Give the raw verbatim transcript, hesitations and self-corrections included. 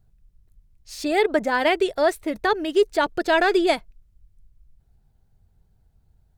Share बजारै दी अस्थिरता मिगी चप चाढ़ा दी ऐ!